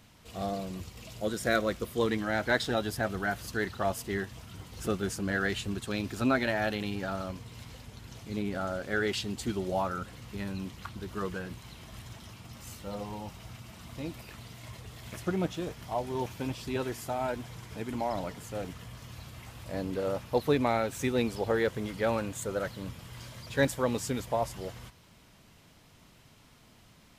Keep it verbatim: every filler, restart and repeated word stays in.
Um, I'll just have like the floating raft. Actually, I'll just have the raft straight across here, so there's some aeration between, because I'm not going to add any um, any uh, aeration to the water in the grow bed. So I think that's pretty much it. I will finish the other side maybe tomorrow, like I said, and uh, hopefully my seedlings will hurry up and get going so that I can transfer them as soon as possible.